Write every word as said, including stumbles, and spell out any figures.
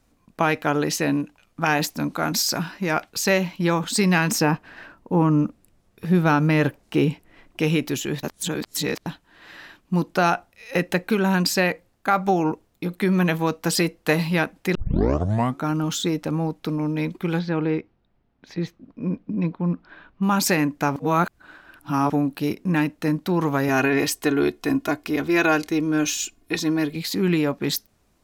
paikallisen väestön kanssa. Ja se jo sinänsä on hyvä merkki kehitysyhteistyötä. Mutta että kyllähän se Kabul jo kymmenen vuotta sitten ja tilanne on siitä muuttunut, niin kyllä se oli siis niin kuin masentava kaupunki näiden turvajärjestelyiden takia. Vierailtiin myös esimerkiksi yliopistossa